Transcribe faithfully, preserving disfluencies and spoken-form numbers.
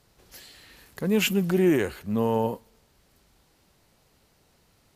Конечно, грех, но